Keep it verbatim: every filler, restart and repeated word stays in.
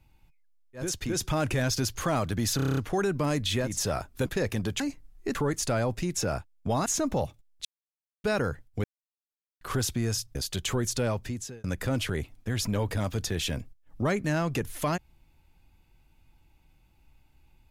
This, this podcast is proud to be supported by Jet Pizza, the pick in Detroit, Detroit-style pizza. Why? Simple. Better. With crispiest Detroit-style pizza in the country, there's no competition. Right now, get five...